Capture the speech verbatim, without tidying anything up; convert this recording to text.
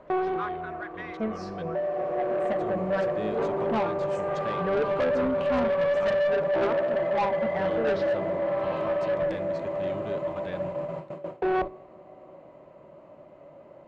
tilskuere. Så det er så kommer der til syv tre. Noget for den kamp, så det er verden er løst. Som kommer frem til, hvordan vi skal drive det, og hvordan